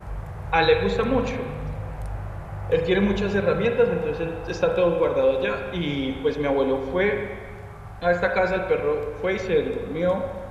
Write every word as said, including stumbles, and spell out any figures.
A él le gusta mucho. Él tiene muchas herramientas, entonces está todo guardado allá. Y pues mi abuelo fue a esta casa, el perro fue y se durmió.